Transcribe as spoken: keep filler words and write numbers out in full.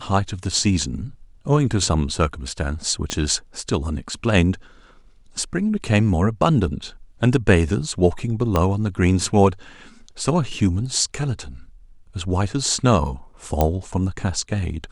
height of the season, owing to some circumstance which is still unexplained, spring became more abundant, and the bathers walking below on the greensward saw a human skeleton, as white as snow, fall from the cascade.